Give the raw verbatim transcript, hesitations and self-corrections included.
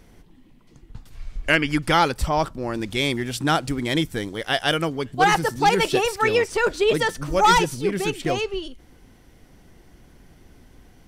I mean, you gotta talk more in the game. You're just not doing anything. Like, I, I don't know. Like, what we'll is have to play the game skills? for you too. Jesus like, Christ, you big skills? baby.